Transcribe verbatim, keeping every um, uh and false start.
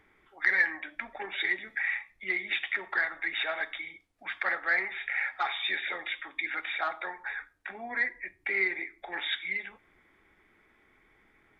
o grande do Conselho, e é isto que eu quero deixar aqui os parabéns à Associação Desportiva de Sátão por ter conseguido